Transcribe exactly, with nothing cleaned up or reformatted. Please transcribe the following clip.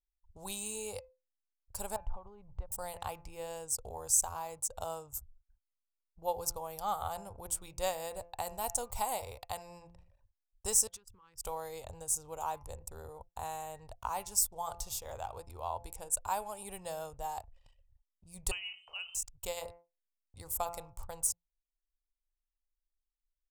we could have had totally different ideas or sides of what was going on, which we did, and that's okay. And this is just my story, and this is what I've been through, and I just want to share that with you all, because I want you to know that you don't get your fucking prince